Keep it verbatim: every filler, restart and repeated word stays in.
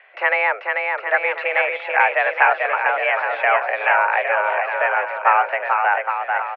ten a.m. ten a.m. W T N H, uh, Dennis House, uh, he has a show, and uh, I know there's been a lot of things about that.